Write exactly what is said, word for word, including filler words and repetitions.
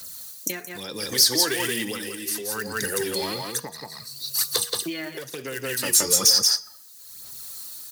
Yeah, yeah. Like, like we scored eighty, won eighty-four, and barely won. Come on. Yeah. Definitely better defense than us.